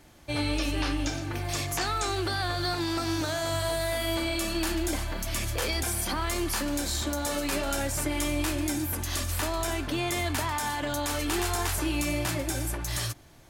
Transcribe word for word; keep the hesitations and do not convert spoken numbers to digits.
Don't bother my mind. It's time to show your sins. Forget about all your tears.